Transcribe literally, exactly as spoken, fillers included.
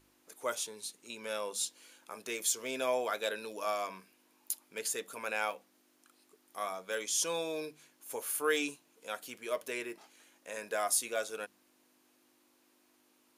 the questions, emails. I'm Dave Sereno. I got a new um, mixtape coming out uh, very soon for free. And I'll keep you updated. And I'll uh, see you guys later.